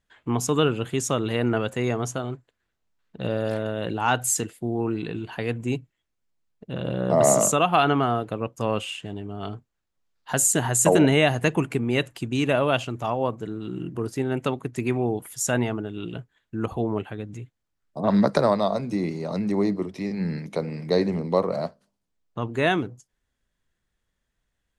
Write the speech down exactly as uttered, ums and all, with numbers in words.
المصادر الرخيصة اللي هي النباتية مثلا، آه، العدس، الفول، الحاجات دي. آه، بس آه الصراحة أنا ما جربتهاش يعني، ما حس حسيت إن هو هي هتاكل كميات كبيرة أوي عشان تعوض البروتين اللي أنت ممكن تجيبه في ثانية من ال- اللحوم والحاجات دي. عامة لو انا عندي عندي واي بروتين كان جاي لي من بره يعني. طب جامد.